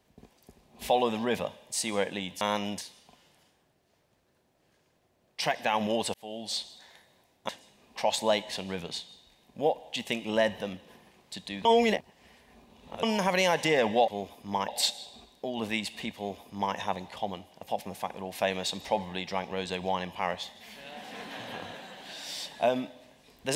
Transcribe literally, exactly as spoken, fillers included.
follow the river, see where it leads, and trek down waterfalls, and cross lakes and rivers. What do you think led them to do that? Oh, you know, I don't have any idea what might all of these people might have in common, apart from the fact they're all famous and probably drank rosé wine in Paris. um,